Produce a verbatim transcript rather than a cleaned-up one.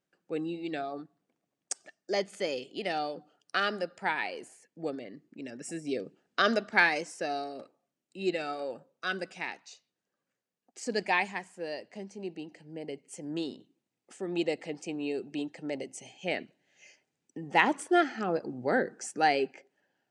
when you, you know, let's say, you know, I'm the prize woman, you know, this is you. I'm the prize, so, you know, I'm the catch. So the guy has to continue being committed to me for me to continue being committed to him. That's not how it works. Like,